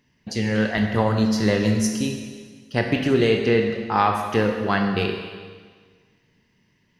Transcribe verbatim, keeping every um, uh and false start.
General Antony Chlevensky capitulated after one day.